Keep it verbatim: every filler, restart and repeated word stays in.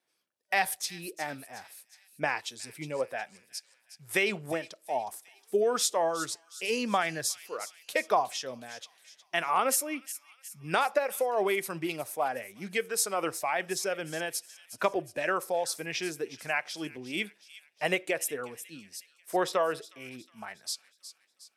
F T M F matches, if you know what that means. They went off. Four stars, A minus for a kickoff show match. And honestly, not that far away from being a flat A. You give this another five to seven minutes, a couple better false finishes that you can actually believe, and it gets there with ease. Four stars, A minus.